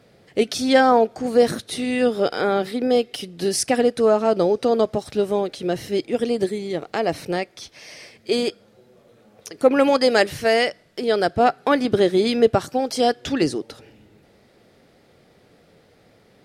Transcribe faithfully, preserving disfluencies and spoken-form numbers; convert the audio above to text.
et qui a en couverture un remake de Scarlett O'Hara dans Autant n'emporte le vent, qui m'a fait hurler de rire à la Fnac. Et comme Le Monde est mal fait, il n'y en a pas en librairie, mais par contre, il y a tous les autres.